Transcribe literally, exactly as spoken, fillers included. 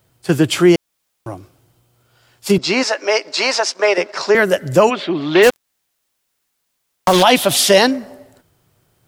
to the tree from. See, Jesus made, Jesus made it clear that those who live a life of sin,